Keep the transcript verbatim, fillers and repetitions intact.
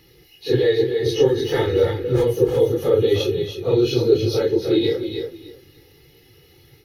Today, Storks Canada, not-for-profit foundation, publishes this encyclopedia.